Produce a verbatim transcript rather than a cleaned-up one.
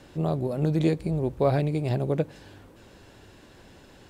ගුවන්විදුලියකින් රූපවාහිනියකින් ඇහෙනකොට